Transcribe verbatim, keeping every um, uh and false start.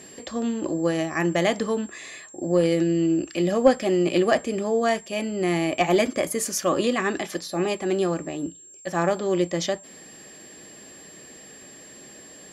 وعن بلدهم، واللي هو كان الوقت ان هو كان اعلان تأسيس اسرائيل عام ألف وتسعمائة وثمانية وأربعين. اتعرضوا لتشتت